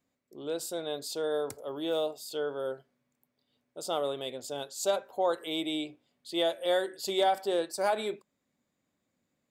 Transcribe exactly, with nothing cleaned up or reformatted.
listen and serve a real server. That's not really making sense. Set port eighty. So yeah, air, so you have to. So how do you